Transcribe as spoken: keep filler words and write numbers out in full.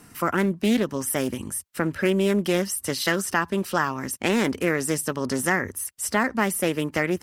For unbeatable savings, from premium gifts to show-stopping flowers and irresistible desserts, start by saving thirty